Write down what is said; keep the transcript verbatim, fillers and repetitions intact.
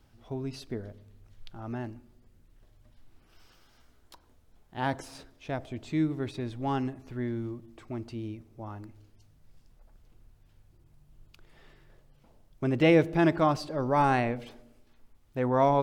Holy Spirit. Amen. Acts chapter two, verses one through twenty-one. When the day of Pentecost arrived, they were all